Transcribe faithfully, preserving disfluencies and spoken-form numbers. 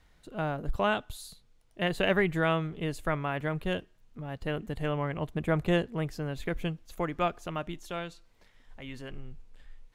uh, the claps. And so every drum is from my drum kit, my Taylor, the Taylor Morgan Ultimate Drum Kit. Links in the description. It's forty bucks on my BeatStars. I use it in